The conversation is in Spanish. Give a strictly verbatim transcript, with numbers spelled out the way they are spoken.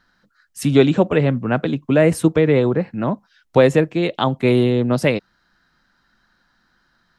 Si yo elijo, por ejemplo, una película de superhéroes, ¿no? Puede ser que, aunque, no sé,